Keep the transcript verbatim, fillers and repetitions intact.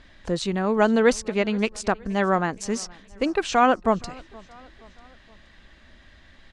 Others, you know, run the risk of getting mixed up in their romances. Think of Charlotte Bronte.